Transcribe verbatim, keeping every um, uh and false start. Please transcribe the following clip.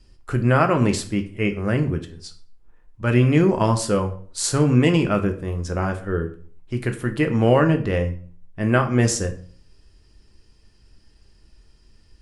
could not only speak eight languages, but he knew also so many other things that I've heard he could forget more in a day and not miss it.